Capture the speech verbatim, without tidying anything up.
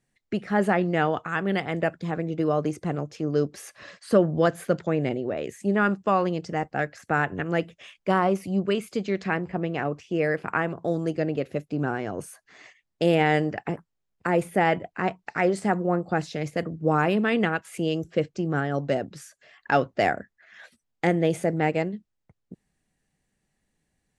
because I know I'm going to end up having to do all these penalty loops. So what's the point anyways? You know, I'm falling into that dark spot and I'm like, guys, you wasted your time coming out here if I'm only going to get fifty miles. And I, I said, I, I just have one question. I said, why am I not seeing fifty mile bibs out there? And they said, Megan,